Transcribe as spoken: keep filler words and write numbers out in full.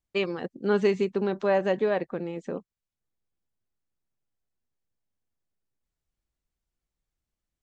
temas. No sé si tú me puedas ayudar con eso.